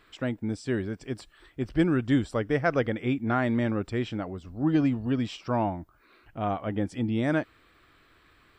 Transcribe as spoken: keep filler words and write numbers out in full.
strength in this series. It's it's it's been reduced. Like they had like an eight nine man rotation that was really really strong uh, against Indiana.